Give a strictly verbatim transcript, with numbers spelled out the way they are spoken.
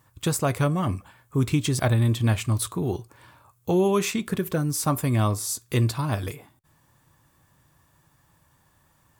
just like her mum, who teaches at an international school. Or she could have done something else entirely.